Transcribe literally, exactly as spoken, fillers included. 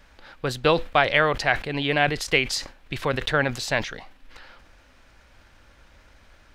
was built by Aerotech in the United States before the turn of the century.